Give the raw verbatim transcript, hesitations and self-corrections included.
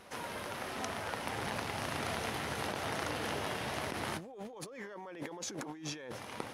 Во, во, смотри, какая маленькая машинка выезжает.